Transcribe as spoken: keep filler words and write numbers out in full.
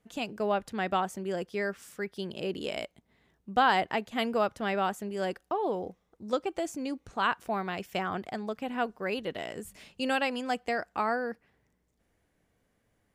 can't go up to my boss and be like, you're a freaking idiot. But I can go up to my boss and be like, oh, look at this new platform I found and look at how great it is. You know what I mean? Like there are